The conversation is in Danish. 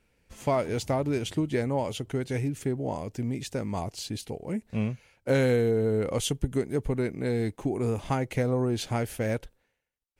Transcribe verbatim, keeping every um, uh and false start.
Fra jeg startede i slut januar, og så kørte jeg hele februar og det meste af marts sidste år. Ikke? Mm. Øh, og så begyndte jeg på den øh, kur, der hedder High Calories, High Fat.